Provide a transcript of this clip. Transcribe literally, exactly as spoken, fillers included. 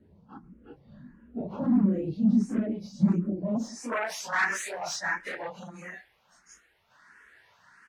Accordingly, he decided to take a one slash slash slash active leukemia.